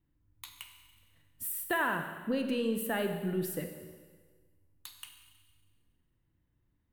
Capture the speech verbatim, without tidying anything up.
Star wey dey inside blue circle.